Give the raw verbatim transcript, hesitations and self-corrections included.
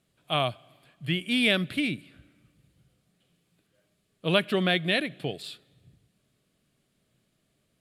Uh, the E M P, electromagnetic pulse.